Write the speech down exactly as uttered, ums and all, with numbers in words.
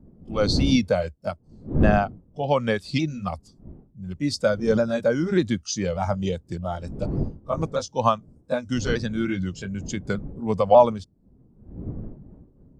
tulee siitä, että nämä kohonneet hinnat, niin ne pistää vielä näitä yrityksiä vähän miettimään, että kannattaisikohan tämän kyseisen yrityksen nyt sitten ruveta valmistamaan